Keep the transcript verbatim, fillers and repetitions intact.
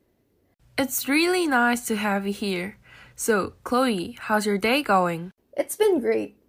It's really nice to have you here. So, Chloe, how's your day going? It's been great.